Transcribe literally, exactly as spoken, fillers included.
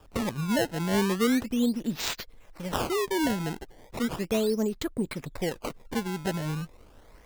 I have never known the wind to be in the east for a single moment since the day when he took me to the port to read the moon.